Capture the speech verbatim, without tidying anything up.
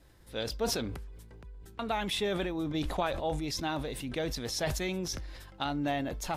first button. And I'm sure that it would be quite obvious now that if you go to the settings and then tap